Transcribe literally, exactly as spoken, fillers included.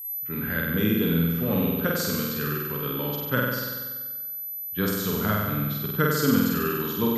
had made an informal pet cemetery for their lost pets. Just so happens the pet cemetery was located